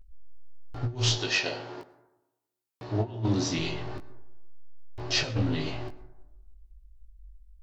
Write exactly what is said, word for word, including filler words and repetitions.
Worcestershire, Wolsey, Cholmondeley,